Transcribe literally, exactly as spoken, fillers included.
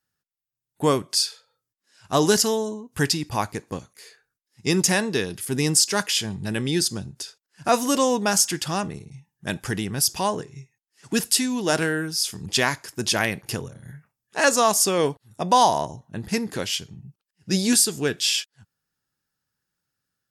Quote, "A little pretty pocketbook, intended for the instruction and amusement of little Master Tommy and pretty Miss Polly, with two letters from Jack the Giant Killer, as also a ball and pincushion, the use of which